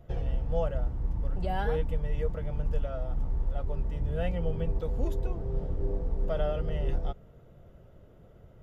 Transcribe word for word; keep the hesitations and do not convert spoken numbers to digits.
eh, Mora, porque ¿Ya? fue el que me dio prácticamente la, la continuidad en el momento justo para darme a